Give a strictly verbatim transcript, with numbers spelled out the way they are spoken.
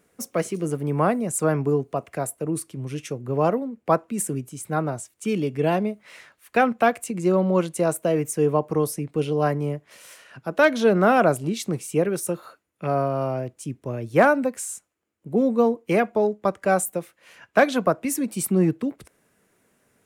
Спасибо за внимание. С вами был подкаст «Русский мужичок-говорун». Подписывайтесь на нас в Телеграме, ВКонтакте, где вы можете оставить свои вопросы и пожелания, а также на различных сервисах э, типа Яндекс, Google, Apple подкастов. Также подписывайтесь на YouTube.